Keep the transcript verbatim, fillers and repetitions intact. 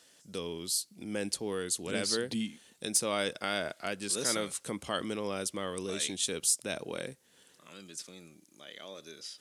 those mentors, whatever. And so I, I, I just Listen, kind of compartmentalize my relationships like, that way. I'm in between like all of this.